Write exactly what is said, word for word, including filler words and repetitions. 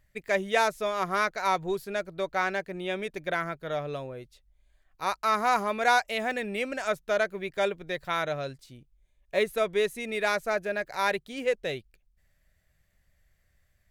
कहियासँ अहाँक आभूषणक दोकानक नियमित ग्राहक रहलहुँ अछि, आ अहाँ हमरा एहन निम्न स्तरक विकल्प देखा रहल छी। एहिसँ बेसी निराशाजनक आर की हेतैक?